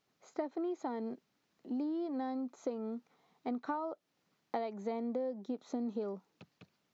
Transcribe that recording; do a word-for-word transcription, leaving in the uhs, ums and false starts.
Stefanie Sun, Li Nanxing and Carl Alexander Gibson Hill.